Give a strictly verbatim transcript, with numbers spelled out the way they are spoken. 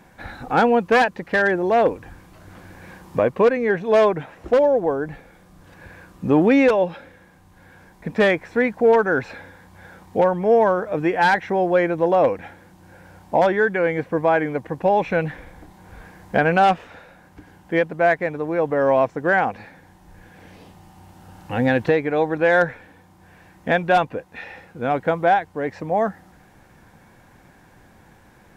I want that to carry the load. By putting your load forward, the wheel can take three quarters or more of the actual weight of the load. All you're doing is providing the propulsion and enough to get the back end of the wheelbarrow off the ground. I'm going to take it over there and dump it. Then I'll come back, brake some more.